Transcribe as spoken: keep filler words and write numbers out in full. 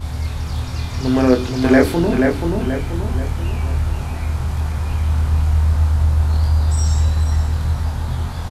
Número de tu teléfono, teléfono, teléfono, teléfono.